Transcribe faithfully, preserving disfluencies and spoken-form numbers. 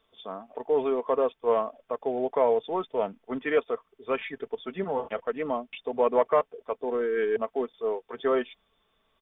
Прокурор ходатайства такого лукавого свойства. В интересах защиты подсудимого необходимо, чтобы адвокат, который находится в противоречии